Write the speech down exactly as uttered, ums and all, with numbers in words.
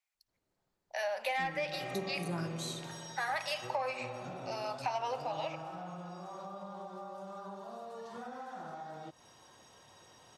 Ee, genelde ilk Çok ilk güzelmiş. Aha, ilk koy e, kalabalık olur.